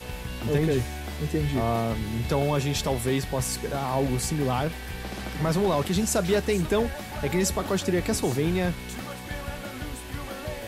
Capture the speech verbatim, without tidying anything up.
Entende? Ok, entendi. Uh, então a gente talvez possa esperar algo similar. Mas vamos lá, o que a gente sabia até então é que nesse pacote teria Castlevania,